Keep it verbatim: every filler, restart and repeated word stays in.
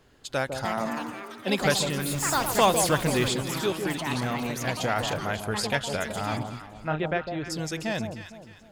Any questions, thoughts, recommendations, feel free to email me at josh at my first sketch dot com, and I'll get back to you as soon as I can.